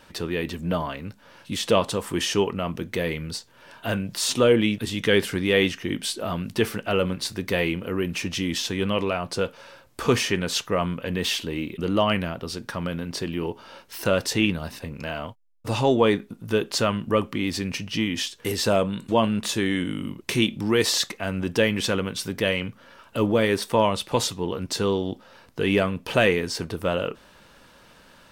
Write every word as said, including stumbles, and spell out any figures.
till the age of nine. You start off with short-numbered games, and slowly, as you go through the age groups, um, different elements of the game are introduced. So you're not allowed to push in a scrum initially. The line-out doesn't come in until you're thirteen, I think, now. The whole way that um, rugby is introduced is, um, one, to keep risk and the dangerous elements of the game away as far as possible until the young players have developed.